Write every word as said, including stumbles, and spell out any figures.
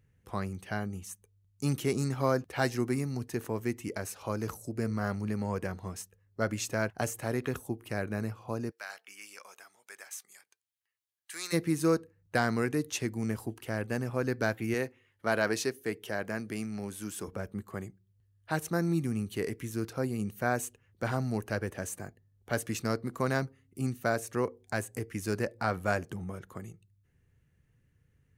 پایین‌تر نیست. اینکه این حال تجربه متفاوتی از حال خوب معمول ما آدم هاست و بیشتر از طریق خوب کردن حال بقیه آدم ها به دست میاد. تو این اپیزود در مورد چگونه خوب کردن حال بقیه و روش فکر کردن به این موضوع صحبت میکنیم. حتما میدونین که اپیزودهای این فصل به هم مرتبط هستن. پس پیشنهاد میکنم این فصل رو از اپیزود اول دنبال کنین.